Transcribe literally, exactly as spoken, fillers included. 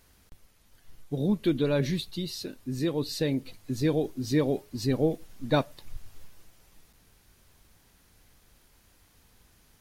Route de la Justice, zéro cinq, zéro zéro zéro Gap